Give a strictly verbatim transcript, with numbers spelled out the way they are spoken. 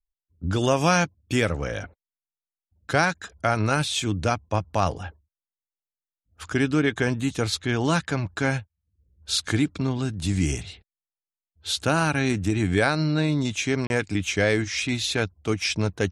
Глава первая. Как она сюда попала? В коридоре кондитерской «Лакомка» скрипнула дверь. Старая, деревянная, ничем не отличающаяся от точно